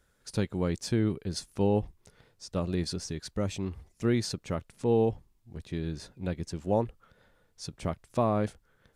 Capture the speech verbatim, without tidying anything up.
Let's take away two is four, so that leaves us the expression three subtract four, which is negative one, subtract five,